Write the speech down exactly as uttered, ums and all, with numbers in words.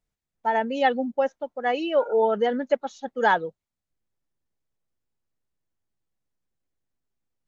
para mí algún puesto por ahí o, o realmente paso saturado?